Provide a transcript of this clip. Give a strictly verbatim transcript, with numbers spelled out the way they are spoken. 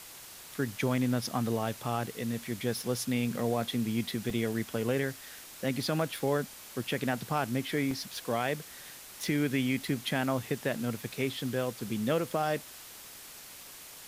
for joining us on the live pod. And if you're just listening or watching the YouTube video replay later, thank you so much for, for checking out the pod. Make sure you subscribe to the YouTube channel, hit that notification bell to be notified